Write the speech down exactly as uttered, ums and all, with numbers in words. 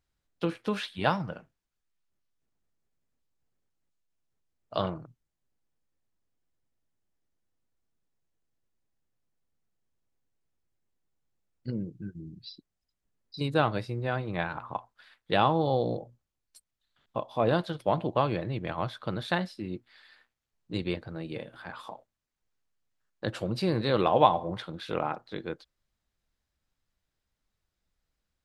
都是都是一样的。嗯，嗯嗯，西西藏和新疆应该还好，然后好好像是黄土高原那边，好像是可能山西那边可能也还好。那重庆这个老网红城市啦，这个